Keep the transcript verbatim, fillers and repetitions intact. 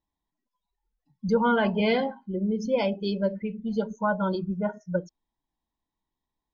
Durant la guerre, le musée a été évacué plusieurs fois dans les divers bâtiments.